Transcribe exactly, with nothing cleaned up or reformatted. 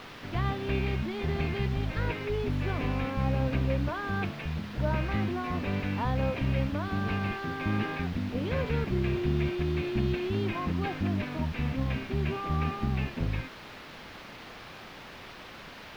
car il était devenu impuissant. Alors il est mort comme un blanc, alors il est mort. Et aujourd'hui, mon doigt se répand en prison.